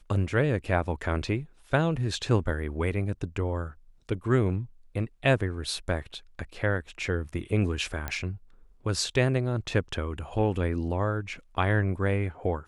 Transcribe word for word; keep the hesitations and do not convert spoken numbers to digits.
Andrea Cavalcanti found his Tilbury waiting at the door. The groom, in every respect a caricature of the English fashion, was standing on tiptoe to hold a large iron-gray horse.